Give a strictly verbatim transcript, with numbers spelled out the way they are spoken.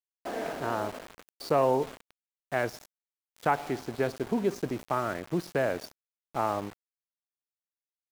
Uh, so, as Shakti suggested, who gets to define? Who says? Um,